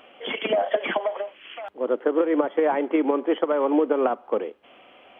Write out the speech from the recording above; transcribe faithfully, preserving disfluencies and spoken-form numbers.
সেটি আসলে সমগ্র গত ফেব্রুয়ারি মাসে আইনটি মন্ত্রিসভায় অনুমোদন লাভ করে।